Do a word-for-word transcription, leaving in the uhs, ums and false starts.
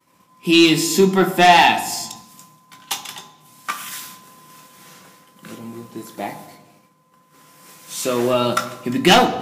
He is super fast. I'm gonna move this back. So, uh, here we go.